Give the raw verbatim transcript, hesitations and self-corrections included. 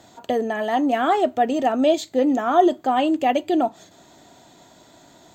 சாப்பிட்டதுனால நியாயப்படி ரமேஷ்க்கு நாலு காயின் கிடைக்கணும்.